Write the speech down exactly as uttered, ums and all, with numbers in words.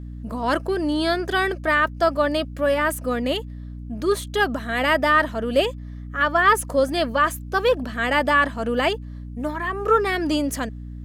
घरको नियन्त्रण प्राप्त गर्ने प्रयास गर्ने दुष्ट भाँडादारहरूले आवास खोज्ने वास्तविक भाँडादारहरूलाई नराम्रो नाम दिन्छन्।